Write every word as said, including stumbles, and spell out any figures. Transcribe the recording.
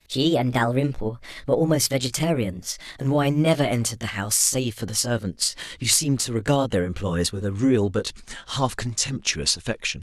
He and Dalrymple were almost vegetarians, and why never entered the house save for the servants, who seemed to regard their employers with a real but half-contemptuous affection.